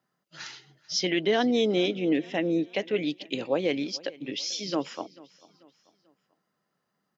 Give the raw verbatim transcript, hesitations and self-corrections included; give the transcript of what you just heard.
C'est le dernier-né d'une famille catholique et royaliste de six enfants.